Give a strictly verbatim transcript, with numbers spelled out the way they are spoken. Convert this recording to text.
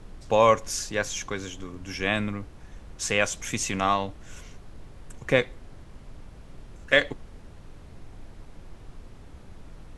ports e essas coisas do, do género, C S profissional. O que é, o que é-